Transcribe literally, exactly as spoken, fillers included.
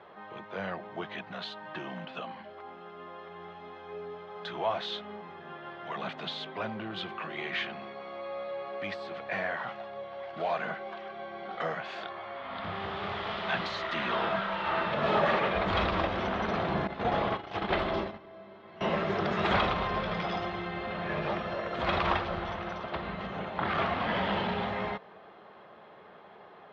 but their wickedness doomed them. To us, were left the splendors of creation, beasts of air, water, earth, and steel.